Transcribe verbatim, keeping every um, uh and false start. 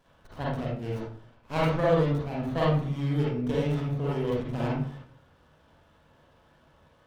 contact you. I'm very um, fond of you and gaining for your exam.